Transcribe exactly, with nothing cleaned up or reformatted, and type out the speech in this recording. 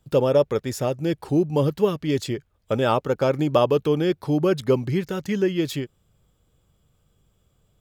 તમારા પ્રતિસાદને ખૂબ મહત્ત્વ આપીએ છીએ અને આ પ્રકારની બાબતોને ખૂબ જ ગંભીરતાથી લઈએ છીએ.